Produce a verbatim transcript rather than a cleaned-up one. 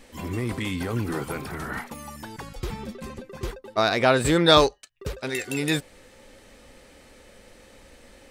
He may be younger than her. Alright, I gotta zoom though. I need to...